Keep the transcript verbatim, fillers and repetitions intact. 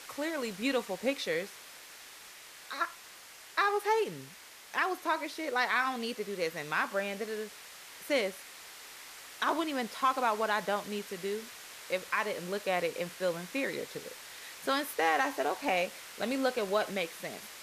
clearly beautiful pictures, I I was hating. I was talking shit like, I don't need to do this in my brand. Da, da, da. Sis, I wouldn't even talk about what I don't need to do if I didn't look at it and feel inferior to it. So instead, I said, okay, let me look at what makes sense.